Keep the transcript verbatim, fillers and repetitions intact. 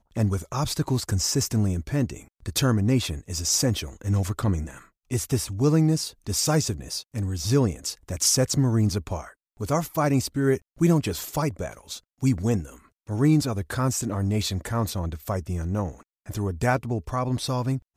And with obstacles consistently impending, determination is essential in overcoming them. It's this willingness, decisiveness, and resilience that sets Marines apart. With our fighting spirit, we don't just fight battles, we win them. Marines are the constant our nation counts on to fight the unknown. And through adaptable problem solving,